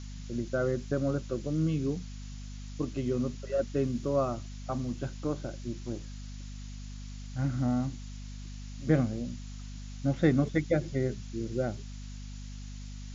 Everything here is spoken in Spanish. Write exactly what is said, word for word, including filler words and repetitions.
Elizabeth se molestó conmigo porque yo no estoy atento a, a muchas cosas y pues, ajá, bueno, eh, no sé, no sé qué hacer, de verdad.